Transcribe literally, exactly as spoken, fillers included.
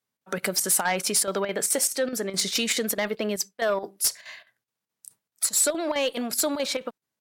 fabric of society. So the way that systems and institutions and everything is built to some way, in some way, shape, or